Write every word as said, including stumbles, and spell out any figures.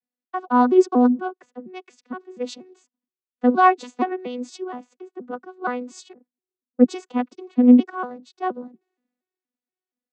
have all these old books of mixed compositions. The largest that remains to us is the Book of Leinster, which is kept in Trinity College, Dublin.